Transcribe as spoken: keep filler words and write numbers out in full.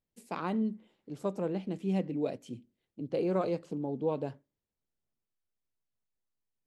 عن الفترة اللي احنا فيها دلوقتي. انت ايه رأيك في الموضوع ده؟